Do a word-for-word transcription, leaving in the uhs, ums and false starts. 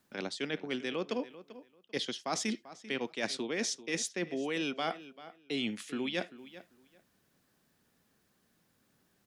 relacione con el del otro, eso es fácil, pero que a su vez este vuelva e influya